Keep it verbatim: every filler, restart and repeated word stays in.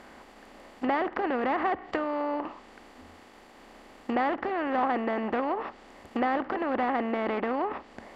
ನಾಲ್ಕು ನೂರ ಹತ್ತು, ನಾಲ್ಕು ನೂರ ಹನ್ನೊಂದು, ನಾಲ್ಕು ನೂರ ಹನ್ನೆರಡು,